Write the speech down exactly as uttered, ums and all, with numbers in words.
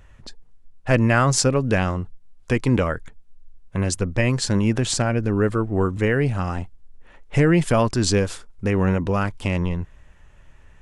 had now settled down, thick and dark, and as the banks on either side of the river were very high, Harry felt as if they were in a black canyon.